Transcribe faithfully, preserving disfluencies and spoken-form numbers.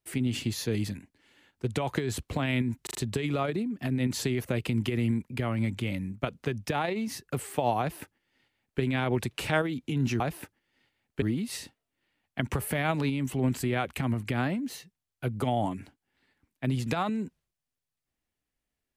finish his season. The Dockers plan to deload him and then see if they can get him going again. But the days of Fyfe being able to carry injuries and profoundly influence the outcome of games are gone. And he's done